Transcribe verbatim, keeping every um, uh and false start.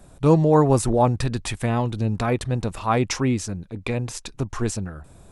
No more was wanted to found an indictment of high treason against the prisoner.